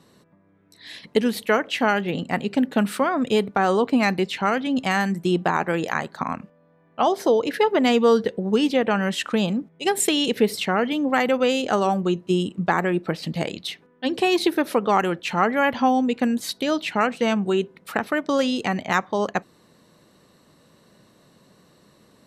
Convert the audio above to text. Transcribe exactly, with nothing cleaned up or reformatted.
It will start charging, and you can confirm it by looking at the charging and the battery icon. Also, if you have enabled widget on your screen, you can see if it's charging right away along with the battery percentage. In case if you forgot your charger at home, you can still charge them with preferably an Apple app.